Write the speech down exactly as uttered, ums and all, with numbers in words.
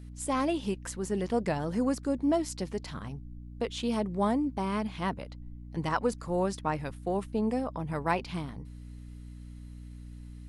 Sally Hicks was a little girl who was good most of the time, but she had one bad habit, and that was caused by her forefinger on her right hand.